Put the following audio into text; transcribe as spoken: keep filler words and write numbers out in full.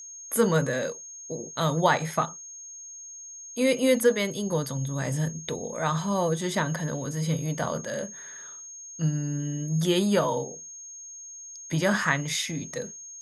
这么的呃外放。因为因为这边英国种族还是很多，然后就像可能我之前遇到的，嗯，也有比较含蓄的，